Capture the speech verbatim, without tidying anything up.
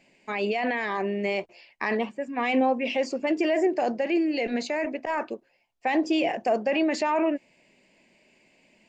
معينة، عن عن إحساس معين هو بيحسه، فأنت لازم تقدري المشاعر بتاعته. فأنت تقدري مشاعره.